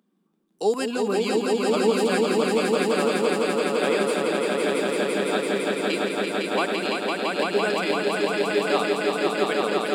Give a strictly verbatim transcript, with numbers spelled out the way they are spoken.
ఓవెన్లో మరియు వాటిని